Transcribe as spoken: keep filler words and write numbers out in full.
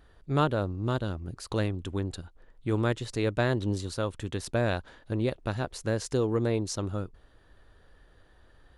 "Madam, madam," exclaimed De Winter, "your majesty abandons yourself to despair, and yet perhaps there still remains some hope."